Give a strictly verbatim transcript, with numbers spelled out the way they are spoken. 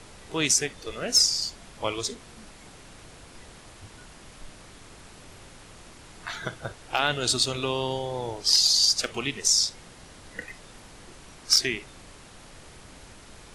Codisecto, ¿no es? O algo así. Ah, no, esos son los chapulines. Sí.